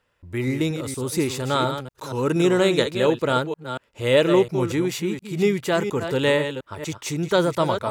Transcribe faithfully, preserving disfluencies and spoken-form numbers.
Building असोसिएशनान खर निर्णय घेतल्या उपरांत हेर लोक म्हजेविशीं कितें विचार करतले हाची चिंता जाता म्हाका.